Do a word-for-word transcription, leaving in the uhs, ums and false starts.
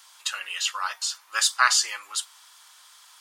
Antonius writes, Vespasian was